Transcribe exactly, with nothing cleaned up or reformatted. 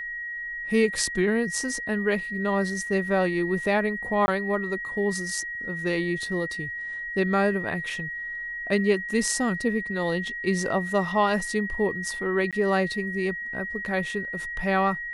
He experiences and recognizes their value without inquiring what are the causes of their utility, their mode of action. And yet this scientific knowledge is of the highest importance for regulating the application of power